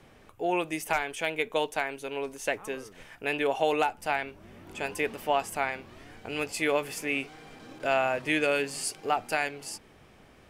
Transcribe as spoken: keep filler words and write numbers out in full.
all of these times, try and get gold times on all of the sectors, and then do a whole lap time trying to get the fast time. And once you obviously uh, do those lap times,